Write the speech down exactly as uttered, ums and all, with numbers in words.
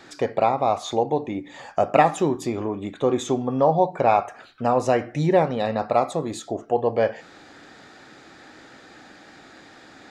práva a slobody pracujúcich ľudí, ktorí sú mnohokrát naozaj týraní aj na pracovisku v podobe